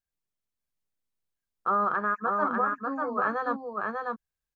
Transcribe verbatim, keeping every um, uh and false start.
اه انا عامه اه انا عامه برضو انا برضو انا